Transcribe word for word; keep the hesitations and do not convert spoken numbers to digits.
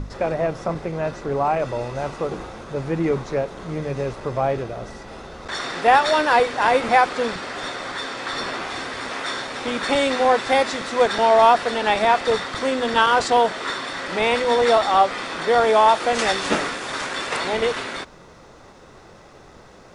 It's got to have something that's reliable, and that's what the VideoJet unit has provided us. That one, I, I'd have to be paying more attention to it more often, and I have to clean the nozzle manually uh, very often, and, and it